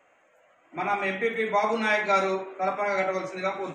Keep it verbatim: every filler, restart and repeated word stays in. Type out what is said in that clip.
మనం ఎంపీపీ బాబు నాయక్ గారు తలపగా కట్టవలసిందిగా